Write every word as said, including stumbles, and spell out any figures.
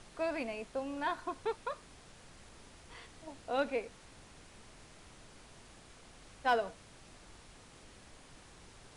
कोई भी नहीं, तुम ना ओके चलो